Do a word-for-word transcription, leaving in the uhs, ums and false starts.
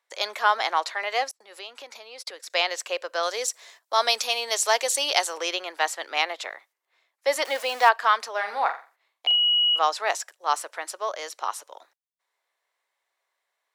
income, and alternatives, Nuveen continues to expand its capabilities while maintaining its legacy as a leading investment manager. Visit Nuveen dot com to learn more. It involves risk. Loss of principal is possible.